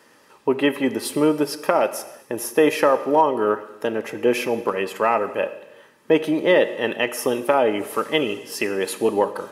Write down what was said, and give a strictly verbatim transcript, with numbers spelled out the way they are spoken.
will give you the smoothest cuts and stay sharp longer than a traditional brazed router bit, making it an excellent value for any serious woodworker.